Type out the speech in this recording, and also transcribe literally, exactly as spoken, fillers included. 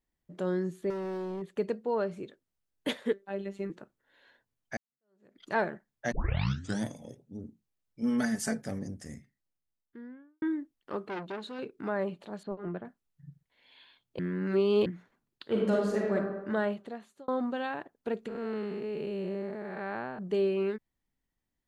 Entonces, ¿qué te puedo decir? Ay, lo siento. A ver. Ay, más exactamente. Mm, ok, yo soy maestra sombra. Mi- Entonces, bueno, maestra sombra prácticamente de